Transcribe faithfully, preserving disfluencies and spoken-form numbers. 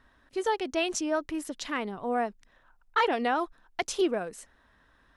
He's like a dainty old piece of china or a, I don't know, a tea rose.